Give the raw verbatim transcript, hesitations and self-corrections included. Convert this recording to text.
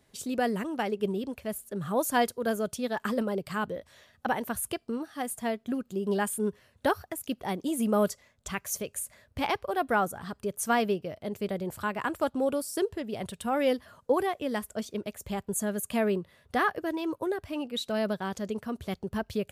Ich lieber langweilige Nebenquests im Haushalt oder sortiere alle meine Kabel. Aber einfach skippen heißt halt Loot liegen lassen. Doch es gibt einen Easy-Mode, Taxfix. Per App oder Browser habt ihr zwei Wege. Entweder den Frage-Antwort-Modus, simpel wie ein Tutorial, oder ihr lasst euch im Expertenservice carryen. Da übernehmen unabhängige Steuerberater den kompletten Papierkram.